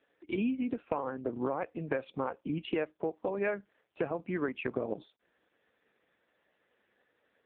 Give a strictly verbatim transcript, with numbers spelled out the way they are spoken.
Easy to find the right InvestSmart E T F portfolio to help you reach your goals.